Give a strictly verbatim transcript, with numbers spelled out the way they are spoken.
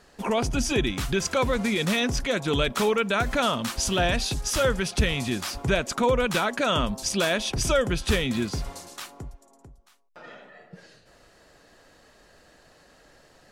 Across the city. Discover the enhanced schedule at coda.com slash service changes. That's coda.com slash service changes.